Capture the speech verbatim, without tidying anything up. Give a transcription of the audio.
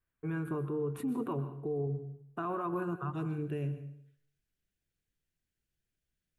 그러면서도 친구도 없고 나오라고 해서 나갔는데